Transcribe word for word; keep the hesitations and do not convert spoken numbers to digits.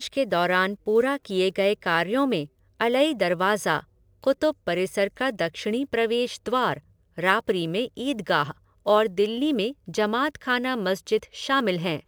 के दौरान पूरा किए गए कार्यों में अलई दरवाज़ा, क़ुतुब परिसर का दक्षिणी प्रवेश द्वार, रापरी में ईदगाह और दिल्ली में जमात खाना मस्जिद शामिल हैं।